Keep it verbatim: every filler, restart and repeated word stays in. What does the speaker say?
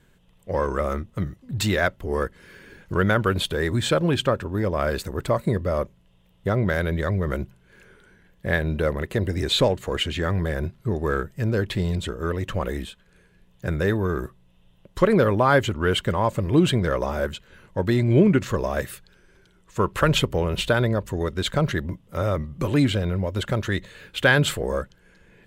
or um, Dieppe or Remembrance Day, we suddenly start to realize that we're talking about young men and young women. And uh, when it came to the assault forces, young men who were in their teens or early twenties, and they were putting their lives at risk and often losing their lives or being wounded for life for principle and standing up for what this country uh, believes in and what this country stands for.